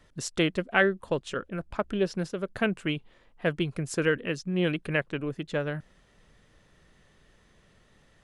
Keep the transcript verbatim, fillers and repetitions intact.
the state of agriculture, and the populousness of a country have been considered as nearly connected with each other.